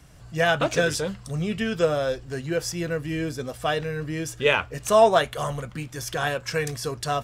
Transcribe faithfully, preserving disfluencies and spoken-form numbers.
Yeah, because when you do the, the U F C interviews and the fight interviews, yeah. it's all like, oh, I'm going to beat this guy up, training so tough.